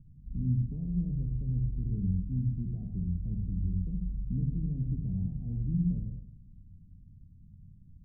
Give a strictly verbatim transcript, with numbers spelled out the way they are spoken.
L'import de les despeses corrents imputables al projecte no podran superar el vint per cent